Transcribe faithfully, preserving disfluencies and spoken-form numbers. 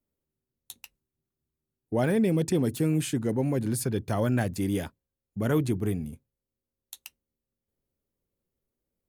Wane ne mataimakin shugaban Majalisar Dattawan Najeriya? Barau Jibrin ne.